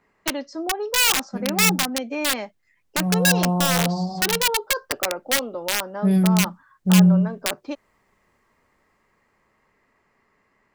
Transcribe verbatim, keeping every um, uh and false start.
てるつもりがそれはダメで、うん、逆にこうそれが分かったから今度はなんか、うん、あのなんか手